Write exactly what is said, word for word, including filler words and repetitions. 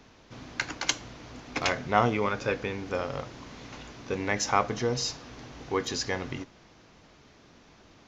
Alright, now you want to type in the the next hop address, which is going to be